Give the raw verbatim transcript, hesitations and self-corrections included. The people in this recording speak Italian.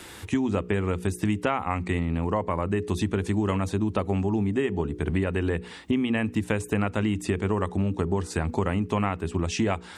Chiusa per festività, anche in Europa va detto si prefigura una seduta con volumi deboli per via delle imminenti feste natalizie, per ora comunque borse ancora intonate sulla scia